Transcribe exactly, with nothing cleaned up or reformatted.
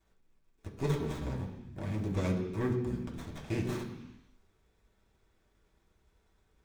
The purple flower binding by the purple heat.